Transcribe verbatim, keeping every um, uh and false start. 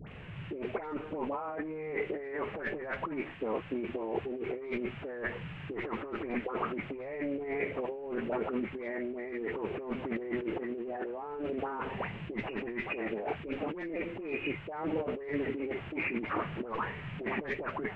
in campo varie eh, offerte d'acquisto, tipo Unicredit nei confronti del Banco B P M o il Banco B P M nei confronti dell'intermediario Anima, eccetera, eccetera. Il problema è che ci stanno delle direttrici di costo rispetto a questo